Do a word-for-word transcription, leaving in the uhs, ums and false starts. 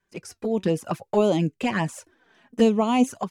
exporters of oil and gas, the rise of